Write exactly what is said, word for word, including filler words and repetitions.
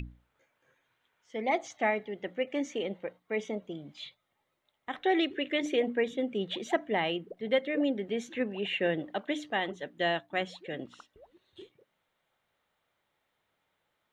So let's start with the frequency and per percentage. Actually, frequency and percentage is applied to determine the distribution of response of the questions.